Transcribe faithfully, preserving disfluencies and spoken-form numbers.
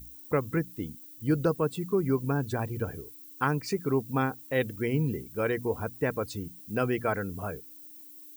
प्रवृत्ति युद्धपछिको युगमा जारी रह्यो। आंशिक रूपमा एड गेइनले गरेको हत्यापछि नवीकरण भयो।